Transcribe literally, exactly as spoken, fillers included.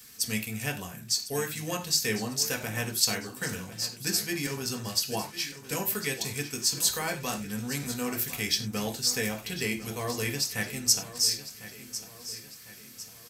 It's making headlines, or if you want to stay one step ahead of cybercriminals, this video is a must-watch. Don't forget to hit the subscribe button and ring the notification bell to stay up to date with our latest tech insights.